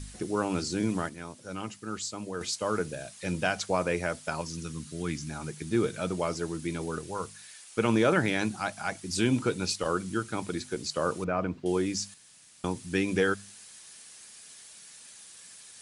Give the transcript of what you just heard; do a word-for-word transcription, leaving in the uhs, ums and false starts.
that we're on a Zoom right now, an entrepreneur somewhere started that. And that's why they have thousands of employees now that could do it. Otherwise, there would be nowhere to work. But on the other hand, I, I, Zoom couldn't have started, your companies couldn't start without employees, you know, being there